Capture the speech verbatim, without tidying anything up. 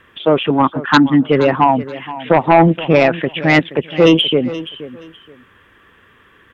social worker comes into their home for home care, for transportation,